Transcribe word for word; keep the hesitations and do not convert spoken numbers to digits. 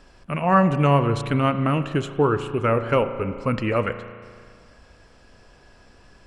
An armed novice cannot mount his horse without help and plenty of it.